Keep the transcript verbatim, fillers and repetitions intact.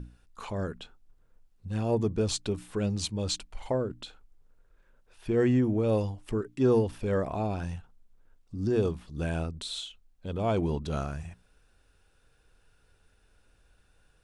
cart. Now the best of friends must part. Fare you well, for ill fare I. Live, lads, and I will die.